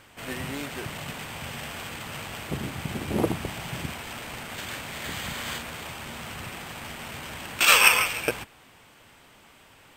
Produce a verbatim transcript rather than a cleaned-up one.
Bem-vindo.